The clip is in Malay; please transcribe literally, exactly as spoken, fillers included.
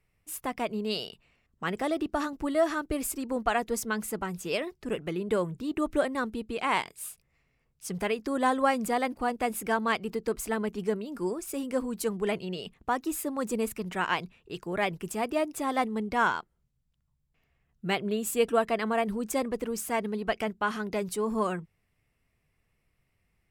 setakat ini. Manakala di Pahang pula, hampir seribu empat ratus mangsa banjir turut berlindung di dua puluh enam P P S. Sementara itu, laluan Jalan Kuantan Segamat ditutup selama tiga minggu sehingga hujung bulan ini bagi semua jenis kenderaan ekoran kejadian jalan mendap. Met Malaysia keluarkan amaran hujan berterusan melibatkan Pahang dan Johor.